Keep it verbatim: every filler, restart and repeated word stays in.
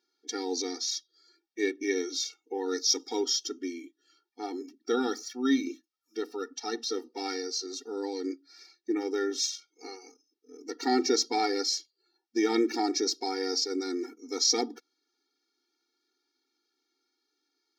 tells us it is, or it's supposed to be. Um, there are three different types of biases, Earl, and, you know, there's uh, the conscious bias, the unconscious bias, and then the subconscious.